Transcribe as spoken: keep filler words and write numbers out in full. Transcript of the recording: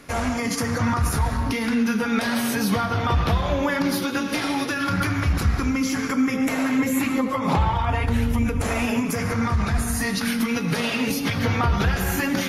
Taking my soak into the masses, writing my poems for the few that look at me, took at me, shook at me, killing me, seeking from heartache, from the pain, taking my message from the veins, speaking my lesson.